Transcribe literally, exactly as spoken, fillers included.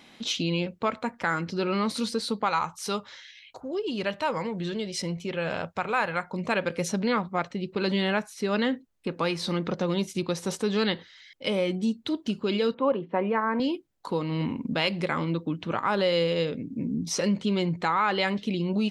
vicini, porta accanto, dello nostro stesso palazzo, cui in realtà avevamo bisogno di sentir parlare, raccontare, perché Sabrina fa parte di quella generazione, che poi sono i protagonisti di questa stagione, eh, di tutti quegli autori italiani con un background culturale, sentimentale, anche linguistico,